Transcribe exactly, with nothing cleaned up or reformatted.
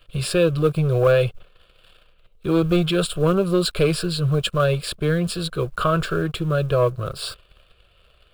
He said, looking away, "It would be just one of those cases in which my experiences go contrary to my dogmas."